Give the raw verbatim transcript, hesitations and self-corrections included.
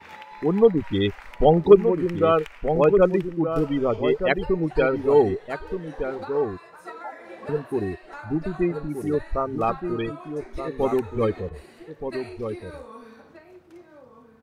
অন্যদিকে পঙ্কজ মজুমদার পঁয়তাল্লিশ ঊর্ধ্ব বিভাগে একশো মিটার দৌড় একশো মিটার দৌড় করে দুটিতেই তৃতীয় স্থান লাভ করে পদক জয় করে পদক জয় করে